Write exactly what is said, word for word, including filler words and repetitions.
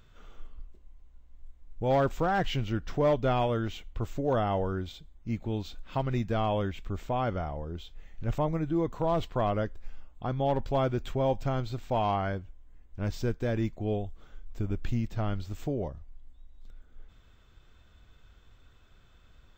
Well, our fractions are twelve dollars per four hours equals how many dollars per five hours. And if I'm going to do a cross product, I multiply the twelve times the five, and I set that equal to the p times the four.